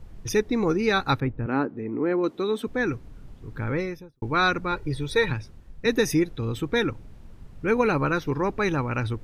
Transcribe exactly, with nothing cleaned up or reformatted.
El séptimo día afeitará de nuevo todo su pelo, su cabeza, su barba y sus cejas, es decir, todo su pelo. Luego lavará su ropa y lavará su